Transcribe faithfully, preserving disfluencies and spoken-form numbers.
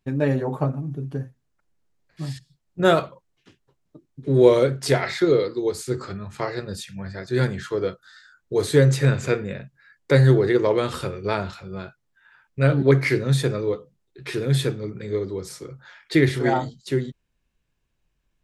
那也有可能，对不对？嗯那我假设洛斯可能发生的情况下，就像你说的，我虽然签了三年，但是我这个老板很烂很烂，那我嗯，只能选择洛，只能选择那个洛斯，这个是不是对啊。就